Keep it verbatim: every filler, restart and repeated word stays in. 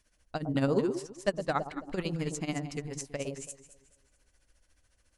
"A nose?" said the doctor, putting his hand to his face.